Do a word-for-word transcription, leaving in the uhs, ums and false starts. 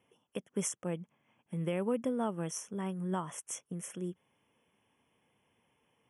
it whispered, and there were the lovers lying lost in sleep.